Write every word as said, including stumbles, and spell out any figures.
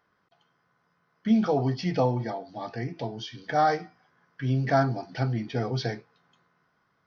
邊個會知道油麻地渡船街邊間雲吞麵最好食